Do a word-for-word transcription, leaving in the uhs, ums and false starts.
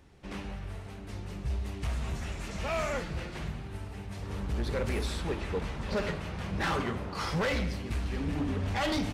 There's gotta be a switch. Go click it. Now you're crazy. You can do anything.